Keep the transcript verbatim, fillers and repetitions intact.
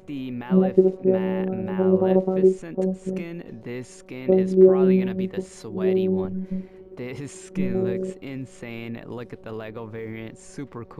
the Malef Ma Maleficent skin. This skin is probably gonna be the sweaty one. This skin looks insane. Look at the Lego variant, super cool.